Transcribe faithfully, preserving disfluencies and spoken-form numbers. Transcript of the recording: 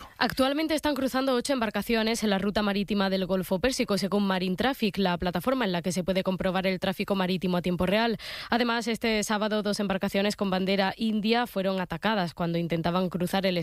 Actualmente están cruzando ocho embarcaciones en la ruta marítima del Golfo Pérsico, según Marine Traffic, la plataforma en la que se puede comprobar el tráfico marítimo a tiempo real. Además, este sábado dos embarcaciones con bandera india fueron atacadas cuando intentaban cruzar el